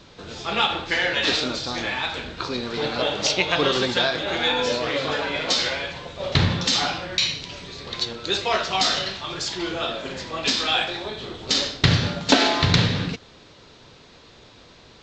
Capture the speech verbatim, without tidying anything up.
I'm not prepared. I just know it's going to happen. Clean everything up and put everything back. This part's hard. I'm going to screw it up, but it's fun to try.